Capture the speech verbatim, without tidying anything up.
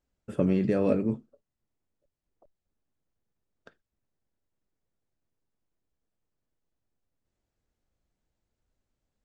familia o algo.